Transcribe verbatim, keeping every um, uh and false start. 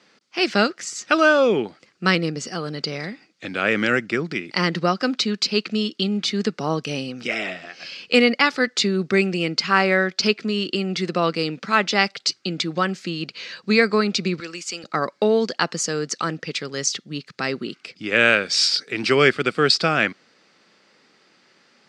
Hey, folks. Hello. My name is Ellen Adair. And I am Eric Gildy. And welcome to Take Me Into the Ballgame. Yeah. In an effort to bring the entire Take Me Into the Ballgame project into one feed, we are going to be releasing our old episodes on Pitcher List week by week. Yes. Enjoy for the first time.